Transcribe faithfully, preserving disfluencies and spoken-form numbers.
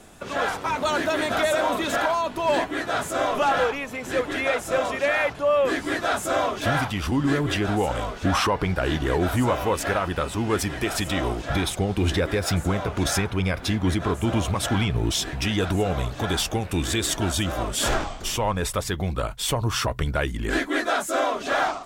Agora também queremos desconto! Valorizem seu dia e seus direitos! Liquidação! quinze de julho é o dia do homem. O shopping da ilha ouviu a voz grave das ruas e decidiu. Descontos de até cinquenta por cento em artigos e produtos masculinos. Dia do homem, com descontos exclusivos. Só nesta segunda, só no shopping da ilha. Liquidação já!